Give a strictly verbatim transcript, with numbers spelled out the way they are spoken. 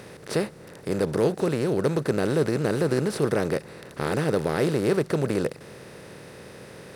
சே, இந்த ப்ரோக்கோலியே உடம்புக்கு நல்லது நல்லதுன்னு சொல்கிறாங்க, ஆனால் அதை வாயிலையே வைக்க முடியல.